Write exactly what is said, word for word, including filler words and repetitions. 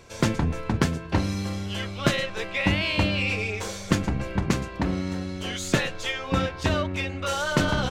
You played the game. You said you were joking, but